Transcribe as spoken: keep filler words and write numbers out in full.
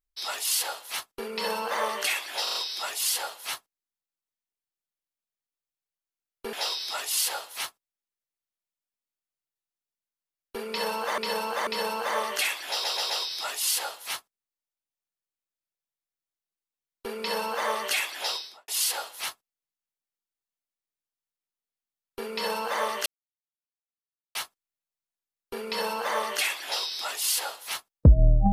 myself. No, I can't help myself. Help myself. No, I, no, I, no, I can't help myself. No, I can't help myself. No, I, no, I can't help myself.